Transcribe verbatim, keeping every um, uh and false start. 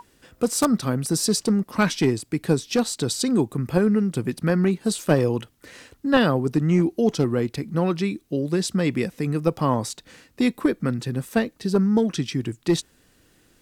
But sometimes the system crashes because just a single component of its memory has failed. Now, with the new auto-RAID technology, all this may be a thing of the past. The equipment, in effect, is a multitude of disks